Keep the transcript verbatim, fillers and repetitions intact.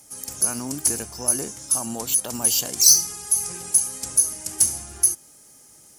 कानून के रखवाले खामोश तमाशाई।